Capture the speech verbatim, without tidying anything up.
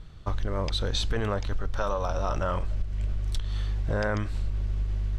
talking about. So it's spinning like a propeller like that now. Um,